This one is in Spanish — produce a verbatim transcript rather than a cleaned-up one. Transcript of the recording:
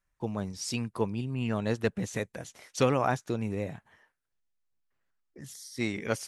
como en cinco mil millones de pesetas. Solo hazte una idea. Sí, o